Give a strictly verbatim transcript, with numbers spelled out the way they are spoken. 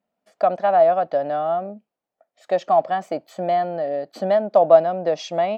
comme travailleur autonome, ce que je comprends, c'est que tu mènes, tu mènes ton bonhomme de chemin,